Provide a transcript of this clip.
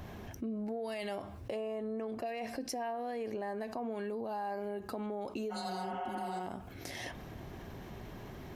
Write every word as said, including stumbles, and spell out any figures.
Bueno, eh, nunca había escuchado de Irlanda como un lugar como ideal para,